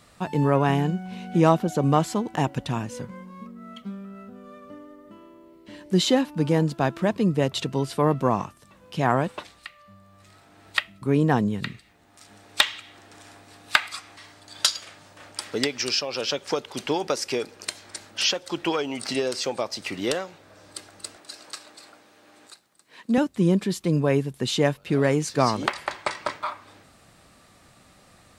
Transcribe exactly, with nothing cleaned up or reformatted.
In Roanne, he offers a mussel appetizer. The chef begins by prepping vegetables for a broth: carrot, green onion. Vous voyez que je change à chaque fois de couteau parce que chaque couteau a une utilisation particulière. Note the interesting way that the chef purees garlic.